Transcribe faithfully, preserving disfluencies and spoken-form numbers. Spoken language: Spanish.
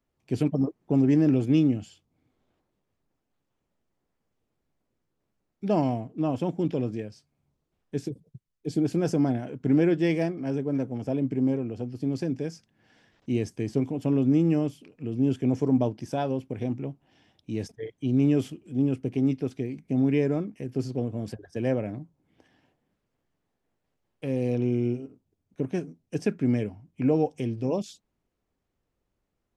que son cuando, cuando vienen los niños. No, no, son juntos los días. Es, es, una es una semana. Primero llegan, haz de cuenta, como salen primero los santos inocentes, y este, son, co- son los niños, los niños que no fueron bautizados, por ejemplo, y, este, y niños, niños pequeñitos que, que murieron, entonces cuando, cuando se les celebra, ¿no? El, creo que es el primero, y luego el dos,